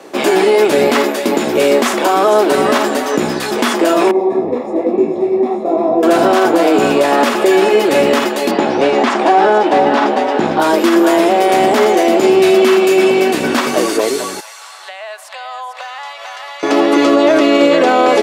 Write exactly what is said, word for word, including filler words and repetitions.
It's calling. Let's go. Far away, I feel it. It's coming. Are you ready? Are you ready?